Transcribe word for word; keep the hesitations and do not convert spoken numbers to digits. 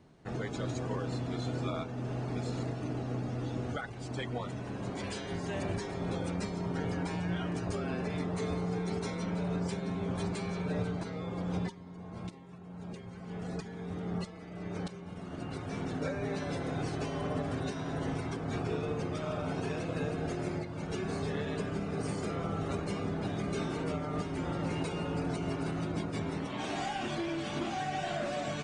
Play just chorus. This is uh, this is practice. Take one.